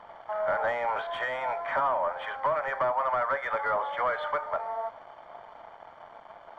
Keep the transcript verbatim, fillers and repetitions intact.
Her name's Jane Cowan. She's brought in here by one of my regular girls, Joyce Whitman.